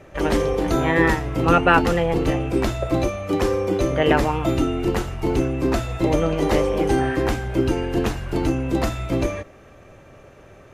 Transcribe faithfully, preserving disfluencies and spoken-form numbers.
Ayan, mga bago na yan guys. Dalawang puno yun guys.